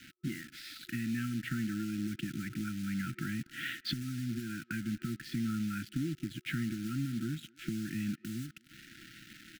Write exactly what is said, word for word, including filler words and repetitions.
Yes, and now I'm trying to really look at like leveling up, right? So one of the things that I've been focusing on last week is trying to run numbers for an alt